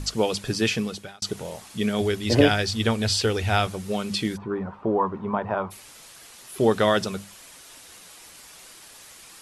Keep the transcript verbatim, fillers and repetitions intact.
basketball is positionless basketball, you know, where these mm-hmm. guys, you don't necessarily have a one, two, three, and a four, but you might have four guards on the